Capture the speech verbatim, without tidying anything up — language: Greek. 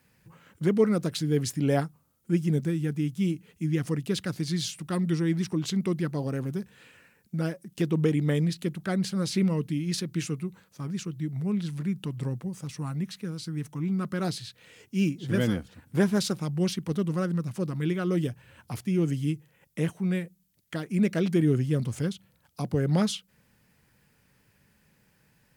Δεν μπορεί να ταξιδεύει στη Λέα. Δεν γίνεται, γιατί εκεί οι διαφορικές καθεστήσεις του κάνουν τη ζωή δύσκολη, είναι το ότι απαγορεύεται. Να, και τον περιμένεις και του κάνεις ένα σήμα ότι είσαι πίσω του, θα δεις ότι μόλις βρει τον τρόπο θα σου ανοίξει και θα σε διευκολύνει να περάσεις. Ή δεν θα, δεν θα σε θαμπώσει ποτέ το βράδυ με τα φώτα. Με λίγα λόγια, αυτοί οι οδηγοί έχουν, είναι καλύτεροι οδηγοί, αν το θες, από εμάς.